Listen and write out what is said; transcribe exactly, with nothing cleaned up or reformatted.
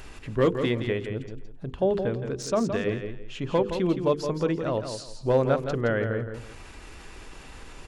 She broke the engagement and told him that someday she hoped he would love somebody else well enough to marry her.